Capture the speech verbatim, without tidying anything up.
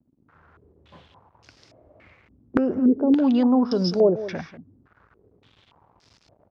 Ты никому не нужен больше.